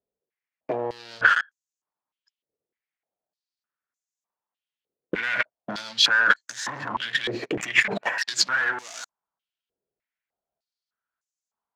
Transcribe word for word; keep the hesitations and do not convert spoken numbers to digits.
لأ، أنا مش عارف اسمها إيه بقى؟